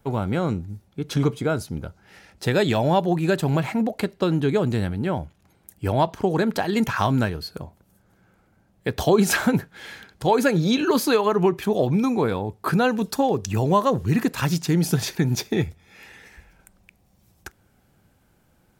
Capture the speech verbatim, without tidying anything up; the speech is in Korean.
라고 하면 즐겁지가 않습니다. 제가 영화 보기가 정말 행복했던 적이 언제냐면요. 영화 프로그램 잘린 다음 날이었어요. 더 이상, 더 이상 일로서 영화를 볼 필요가 없는 거예요. 그날부터 영화가 왜 이렇게 다시 재밌어지는지